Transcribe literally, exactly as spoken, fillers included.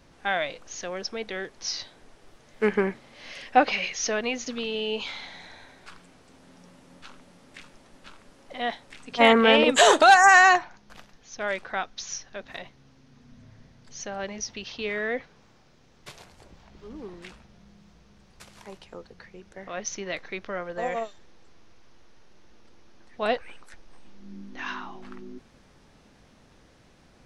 Alright, so where's my dirt? Mm-hmm. Okay, so it needs to be... Eh, I can't aim! Ah! Sorry, crops. Okay. So it needs to be here. Ooh. I killed a creeper. Oh, I see that creeper over there. Oh. What? No.